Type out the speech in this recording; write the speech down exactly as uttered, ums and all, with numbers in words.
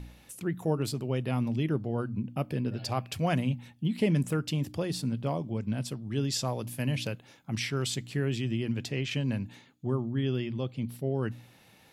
three quarters of the way down the leaderboard and up into right. the top twenty. You came in thirteenth place in the Dogwood, and that's a really solid finish that I'm sure secures you the invitation, and we're really looking forward